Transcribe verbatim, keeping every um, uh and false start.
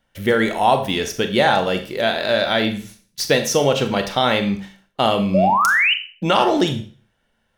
very obvious, but yeah, like uh, I've spent so much of my time um, not only